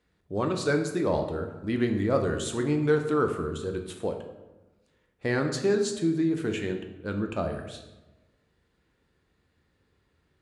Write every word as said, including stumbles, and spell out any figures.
One ascends the altar, leaving the other swinging their thurifers at its foot, hands his to the officiant, and retires.